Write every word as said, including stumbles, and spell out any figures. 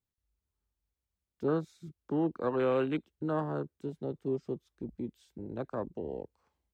Das Burgareal liegt innerhalb des Naturschutzgebiets Neckarburg.